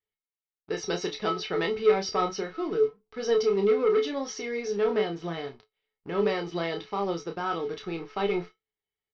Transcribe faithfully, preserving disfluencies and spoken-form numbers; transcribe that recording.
This message comes from N P R sponsor Hulu, presenting the new original series No Man's Land. No Man's Land follows the battle between fighting